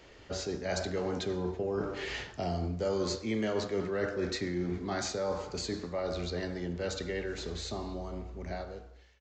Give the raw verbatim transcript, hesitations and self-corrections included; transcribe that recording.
It has to go into a report. Um, those emails go directly to myself, the supervisors, and the investigator, so someone would have it.